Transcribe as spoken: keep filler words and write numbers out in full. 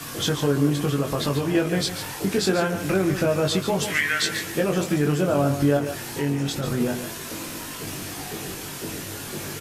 El Consejo de Ministros del pasado viernes y que serán realizadas y construidas en los astilleros de Navantia en nuestra ría.